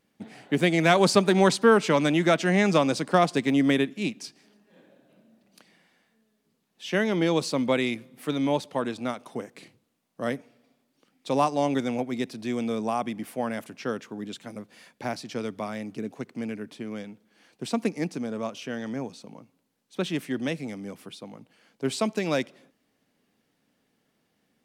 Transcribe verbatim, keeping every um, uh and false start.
You're thinking that was something more spiritual, and then you got your hands on this acrostic and you made it eat. Sharing a meal with somebody, for the most part, is not quick, right? It's a lot longer than what we get to do in the lobby before and after church, where we just kind of pass each other by and get a quick minute or two in. There's something intimate about sharing a meal with someone, especially if you're making a meal for someone. There's something like